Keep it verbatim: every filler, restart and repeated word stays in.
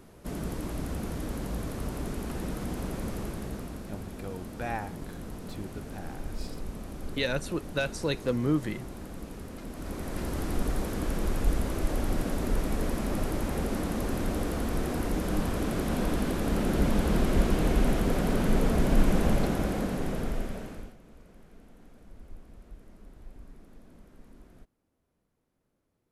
And we go back to the past. Yeah, that's what that's like the movie.